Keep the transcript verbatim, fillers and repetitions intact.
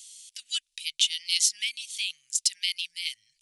The wood pigeon is many things to many men.